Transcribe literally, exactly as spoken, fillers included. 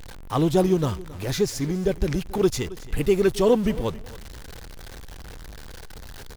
আলো জ্বালিও না, গ্যাসের সিলিন্ডারটা লিক করেছে, ফেটে গেলে চরম বিপদ।